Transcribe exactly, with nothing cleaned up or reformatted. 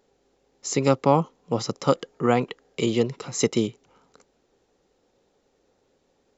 Singapore was the third ranked Asian city